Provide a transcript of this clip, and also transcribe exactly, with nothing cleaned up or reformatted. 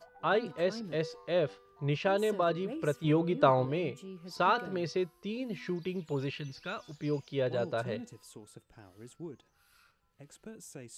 I S S F निशानेबाजी प्रतियोगिताओं में सात में से तीन शूटिंग पोजीशंस का उपयोग किया जाता है।